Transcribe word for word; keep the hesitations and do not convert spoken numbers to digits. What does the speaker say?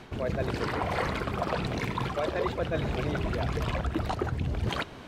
পঁয়তাল্লিশ পঁয়তাল্লিশ পঁয়তাল্লিশ মানে